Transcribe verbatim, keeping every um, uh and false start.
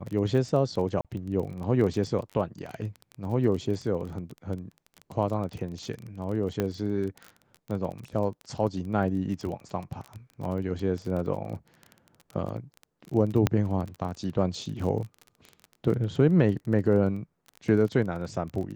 有些是要手脚并用，然后有些是有断崖，然后有些是有很很夸张的天险，然后有些是那种要超级耐力一直往上爬，然后有些是那种呃温度变化很大极端气候。对，所以每每个人觉得最难的山不一